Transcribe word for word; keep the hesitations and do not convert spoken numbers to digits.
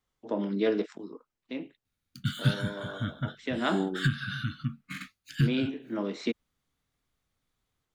Copa Mundial de Fútbol, ¿sí? Uh, opción A, mil novecientos